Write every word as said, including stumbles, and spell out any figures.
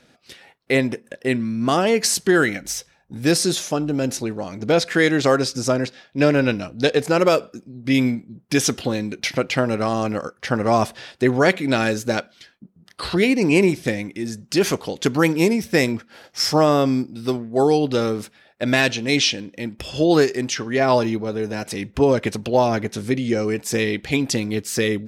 And in my experience, this is fundamentally wrong. The best creators, artists, designers, no, no, no, no. It's not about being disciplined to turn it on or turn it off. They recognize that creating anything is difficult. To bring anything from the world of imagination and pull it into reality, whether that's a book, it's a blog, it's a video, it's a painting, it's a